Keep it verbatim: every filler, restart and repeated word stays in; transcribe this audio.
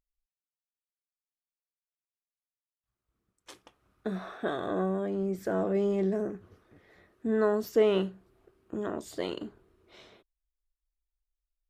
Ay, Isabela, no sé, no sé.